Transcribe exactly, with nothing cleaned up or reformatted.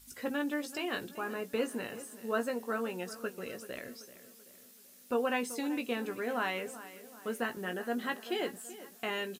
couldn't understand why my business wasn't growing as quickly as theirs. But what I soon began to realize was that none of them had kids, and